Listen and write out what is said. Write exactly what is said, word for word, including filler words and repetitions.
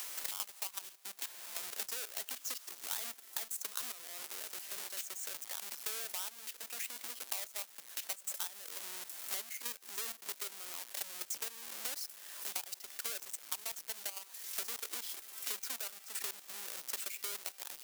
gerade vorhanden. Und so ergibt sich ein, eins zum anderen irgendwie. Also ich finde, das ist jetzt gar nicht so wahnsinnig unterschiedlich, außer dass es eine eben Menschen sind, mit denen man auch kommunizieren muss. Und bei Architektur ist es andersrum. Da versuche ich, den Zugang zu finden und zu verstehen, was der